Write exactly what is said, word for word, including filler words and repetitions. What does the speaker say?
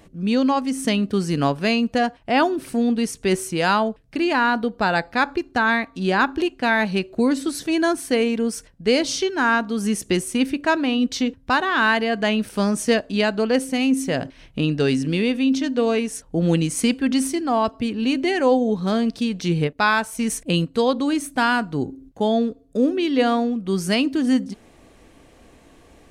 mil novecentos e noventa é um fundo especial criado para captar e aplicar recursos financeiros destinados especificamente para a área da infância e adolescência. Em dois mil e vinte e dois, o município de Sinop liderou o ranking de repasses em todo o estado, com um milhão duzentos e